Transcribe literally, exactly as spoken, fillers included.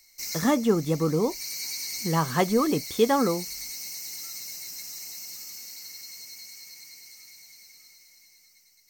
Radio Diabolo, la radio les pieds dans l'eau.